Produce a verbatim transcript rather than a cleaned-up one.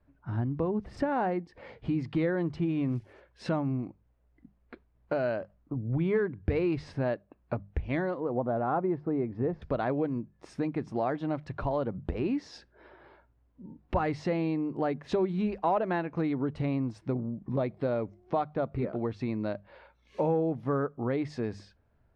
on both sides, he's guaranteeing some uh, weird base that apparently, well, that obviously exists, but I wouldn't think it's large enough to call it a base, by saying, like, so he automatically retains the, like, the fucked up people yeah. we're seeing, the overt racist